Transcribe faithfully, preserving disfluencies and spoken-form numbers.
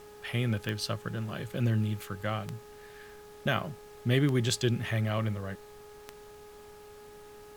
pain that they've suffered in life and their need for God. Now, maybe we just didn't hang out in the right